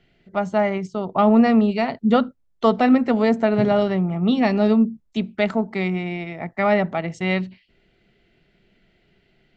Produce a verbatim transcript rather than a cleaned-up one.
pasa eso a una amiga, yo totalmente voy a estar del lado de mi amiga, no de un tipejo que acaba de aparecer